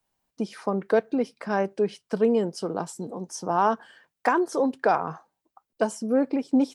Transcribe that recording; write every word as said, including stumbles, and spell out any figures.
dich von Göttlichkeit durchdringen zu lassen, und zwar ganz und gar, dass wirklich nicht